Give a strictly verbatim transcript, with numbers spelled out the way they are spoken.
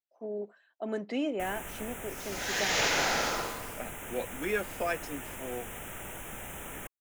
cu uh, mântuirea și nu cu certitudinea. What we are fighting for